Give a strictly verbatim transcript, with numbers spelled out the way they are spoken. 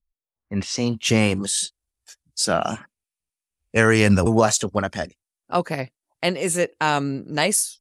in Saint James. It's a area in the west of Winnipeg. Okay. And is it um nice